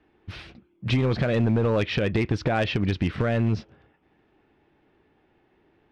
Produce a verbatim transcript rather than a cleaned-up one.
Gina was kind of in the middle, like, should I date this guy? Should we just be friends?